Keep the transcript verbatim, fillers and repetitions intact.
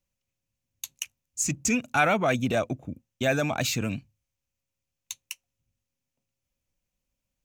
Sittin a raba gida uku ya zama ashirin.